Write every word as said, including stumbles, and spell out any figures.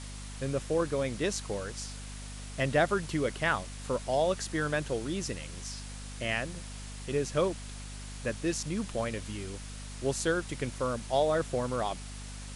in the foregoing discourse endeavored to account for all experimental reasonings, and it is hoped that this new point of view will serve to confirm all our former ob-